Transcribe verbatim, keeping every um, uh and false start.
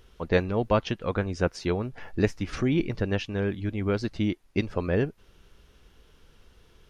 und der No-Budget-Organisation lässt die Free International University informell